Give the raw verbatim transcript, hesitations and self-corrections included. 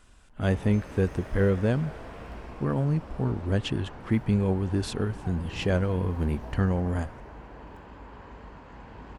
I think that the pair of them were only poor wretches creeping over this earth in the shadow of an eternal wrath.